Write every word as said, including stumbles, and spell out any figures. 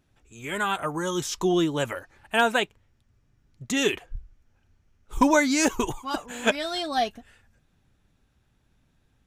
you're not a really schooly liver. And I was like, dude, who are you? What really, like,